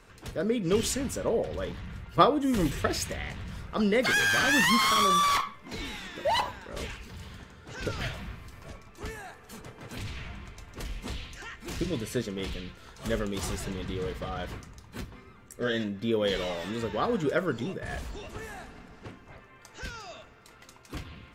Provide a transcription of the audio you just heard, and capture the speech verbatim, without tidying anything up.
That made no sense at all. Like, why would you even press that? I'm negative. Why would you kind of... What the fuck, bro? People's decision making never makes sense to me in D O A five. Or in D O A at all. I'm just like, why would you ever do that?